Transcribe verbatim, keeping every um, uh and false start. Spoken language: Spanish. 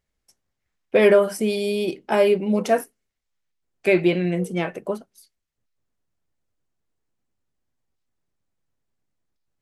pero sí hay muchas que vienen a enseñarte cosas.